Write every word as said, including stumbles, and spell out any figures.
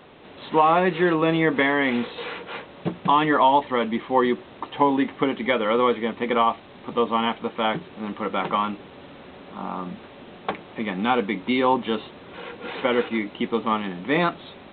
slide your linear bearings on your awl thread before you totally put it together. Otherwise you're going to take it off, put those on after the fact, and then put it back on. Um, again, not a big deal, just it's better if you keep those on in advance.